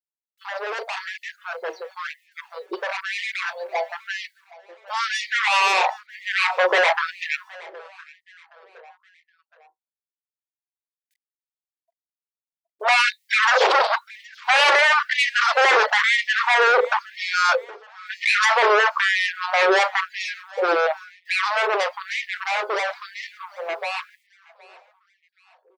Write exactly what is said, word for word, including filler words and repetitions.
y como un poco la